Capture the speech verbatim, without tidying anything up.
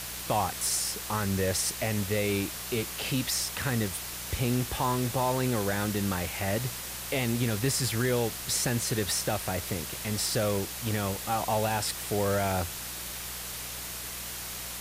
thoughts on this, and they it keeps kind of ping-pong balling around in my head. And, you know, this is real sensitive stuff, I think. And so, you know, I'll, I'll ask for... Uh,